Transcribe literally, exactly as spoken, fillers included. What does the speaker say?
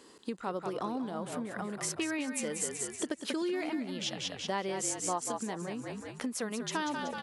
You probably all know from your own experiences the peculiar amnesia, that is, loss of memory, concerning childhood.